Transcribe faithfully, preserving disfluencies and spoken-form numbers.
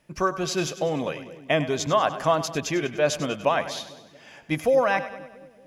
purposes only and does not constitute investment advice. Before act